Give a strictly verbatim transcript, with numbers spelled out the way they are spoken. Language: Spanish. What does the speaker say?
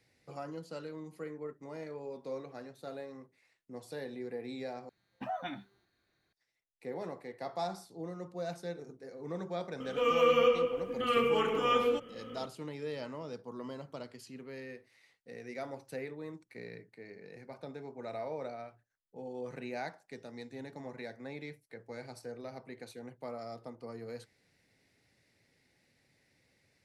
los años sale un framework nuevo, todos los años salen, no sé, librerías, que bueno, que capaz uno no puede hacer, uno no puede aprender todo al mismo tiempo, ¿no? Pero sí puede, eh, darse una idea, ¿no? De por lo menos para qué sirve, eh, digamos, Tailwind, que, que es bastante popular ahora, o React, que también tiene como React Native, que puedes hacer las aplicaciones para tanto iOS